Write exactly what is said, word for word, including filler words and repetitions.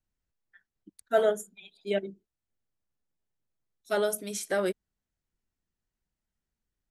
خلاص ماشي يلا. خلاص ماشي، تمام.